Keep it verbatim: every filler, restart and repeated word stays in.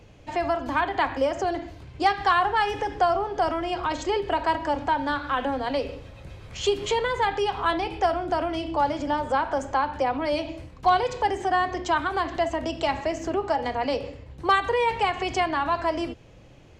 कॅफेवर धाड टाकले असून या कारवाईत तरुण तरुणी अश्लील प्रकार करताना आढळून आले। शिक्षणासाठी अनेक तरुण तरुणी कॉलेजला जात असतात, त्यामुळे कॉलेज परिसरात चहा नाश्त्यासाठी कॅफे सुरू करण्यात आले। मात्र या कॅफेच्या नावाखाली